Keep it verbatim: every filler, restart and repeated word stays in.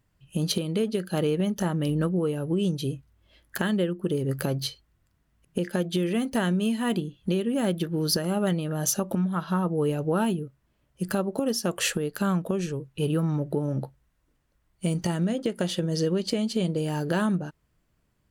Enkyende egi ekareeba entaama eine obwoya bwingi kandi erikureebeka gye. Ekagirira entaama ihari reero yagibuuza yaaba neebaasa kumuhaho aha bwoya bwayo, ekabukoresa kushweka aha nkojo eri omu mugongo. Entaama egi ekashemezebwa eki enkyende yagamba